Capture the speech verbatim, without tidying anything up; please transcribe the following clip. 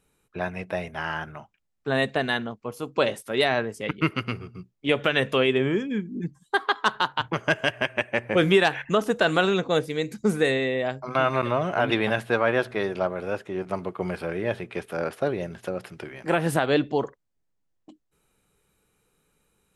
Planeta enano. Planeta enano, por supuesto, ya decía yo. Yo planetoide. Pues mira, no estoy tan mal en los conocimientos de... No, no, no. Adivinaste varias que la verdad es que yo tampoco me sabía, así que está, está bien, está bastante bien. Gracias, Abel, por